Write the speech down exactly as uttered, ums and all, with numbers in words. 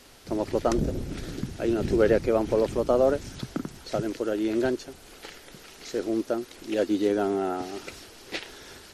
Estamos flotantes, hay unas tuberías que van por los flotadores, salen por allí, enganchan, se juntan y allí llegan a,